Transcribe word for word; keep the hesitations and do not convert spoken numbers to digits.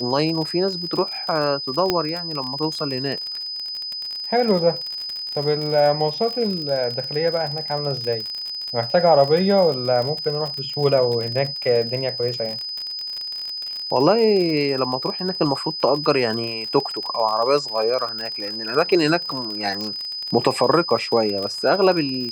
أونلاين، وفي ناس بتروح آه، تدور يعني لما توصل هناك. حلو ده. طب المواصلات الداخلية بقى هناك عاملة ازاي؟ محتاج عربية ولا ممكن نروح بسهولة وهناك الدنيا كويسة يعني؟ والله لما تروح هناك المفروض تأجر يعني توك توك أو عربية صغيرة هناك، لأن الأماكن هناك م- يعني متفرقة شوية، بس أغلب